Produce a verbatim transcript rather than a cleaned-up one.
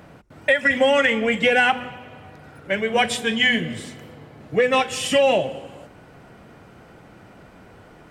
Every morning we get up and we watch the news. We're not sure